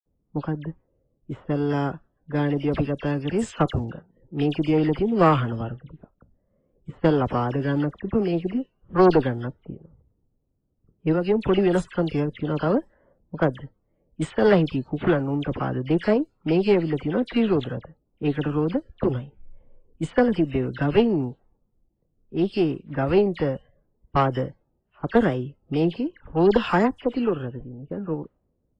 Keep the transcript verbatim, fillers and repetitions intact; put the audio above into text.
මොකද්ද? ඉස්සල්ලා ගානේදී අපි කතා කරේ සතුන් ගැන. මේකදී ඇවිල්ලා තියෙන වාහන වර්ග ටිකක්. ඉස්සල්ලා පාද ගන්නක් තිබ්බ මේකදී රෝද ගන්නක් තියෙනවා. ඒ වගේම පොඩි වෙනස්කම් ටිකක් තියෙනවා තව. මොකද්ද? ඉස්සල්ලා හිටියේ කුකුලන් උන්ට පාද දෙකයි මේකේ ඇවිල්ලා තියෙනවා ත්‍රිරෝද රථ. ඒකට රෝද තුනයි. ඉස්සල්ලා තිබ්බේ ගවයින් ඒකේ ගවයින්ට පාද හතරයි මේකේ රෝද හයක් ඇති ලොර් රථ තියෙනවා. කියන්නේ